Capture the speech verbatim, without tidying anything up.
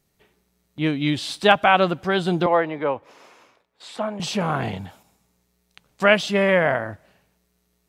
You, you step out of the prison door and you go, sunshine, fresh air,